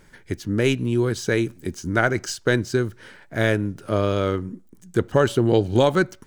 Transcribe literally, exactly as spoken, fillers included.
It's made in U S A. It's not expensive, and uh, the person will love it.